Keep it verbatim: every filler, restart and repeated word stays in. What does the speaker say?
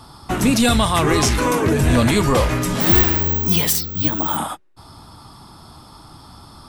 Meet Yamaha Racing, your new bro. Yes, Yamaha.